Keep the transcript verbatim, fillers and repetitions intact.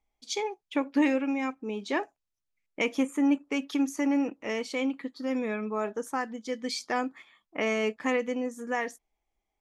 için çok da yorum yapmayacağım. Eee, kesinlikle kimsenin, eee, şeyini kötülemiyorum bu arada. Sadece dıştan, eee, Karadenizliler